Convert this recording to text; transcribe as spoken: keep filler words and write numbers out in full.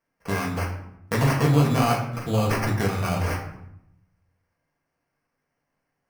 from anything was not close to good enough.